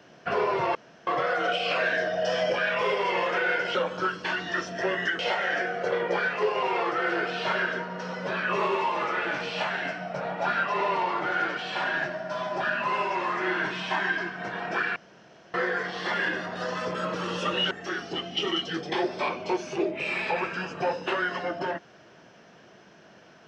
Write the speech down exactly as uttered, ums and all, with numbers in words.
You know I hustle. I'ma use my brain, I'ma run